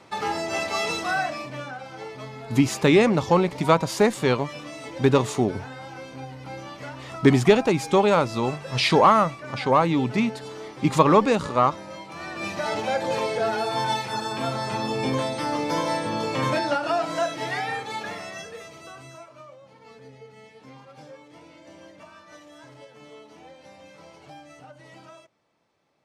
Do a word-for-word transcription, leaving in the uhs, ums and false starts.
והסתיים נכון לכתיבת הספר בדארפור. במסגרת ההיסטוריה הזו, השואה, השואה היהודית, היא כבר לא בהכרח